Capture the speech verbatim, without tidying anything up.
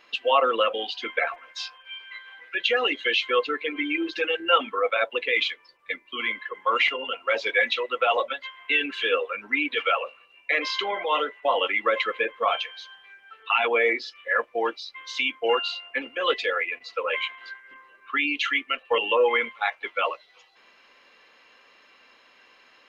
water levels to balance. The jellyfish filter can be used in a number of applications, including commercial and residential development, infill and redevelopment, and stormwater quality retrofit projects, highways, airports, seaports, and military installations, pre-treatment for low-impact development.